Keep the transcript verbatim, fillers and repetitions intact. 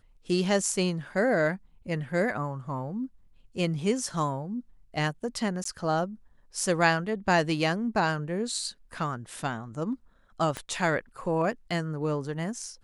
He has seen her in her own home, in his home, at the tennis club, surrounded by the young bounders, confound them, of Turret Court and the Wilderness,